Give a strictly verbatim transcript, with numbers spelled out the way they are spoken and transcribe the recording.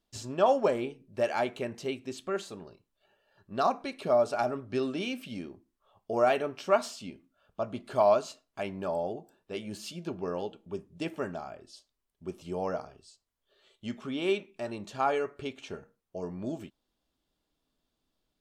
There's no way that I can take this personally. Not because I don't believe you or I don't trust you, but because I know that you see the world with different eyes, with your eyes. You create an entire picture or movie.